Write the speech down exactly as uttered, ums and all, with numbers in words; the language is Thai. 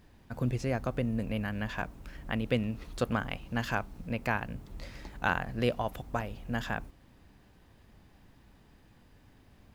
คุณพิชยาก็เป็นหนึ่งในนั้นนะครับอันนี้เป็นจดหมายนะครับในการเลย์ออฟออกไปนะครับ